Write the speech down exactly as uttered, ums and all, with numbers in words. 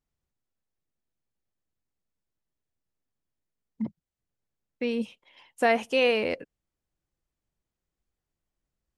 Sí, sabes que